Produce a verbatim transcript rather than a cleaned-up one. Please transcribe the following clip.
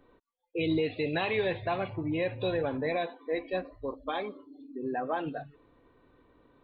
El escenario estaba cubierto de banderas hechas por fans de la banda.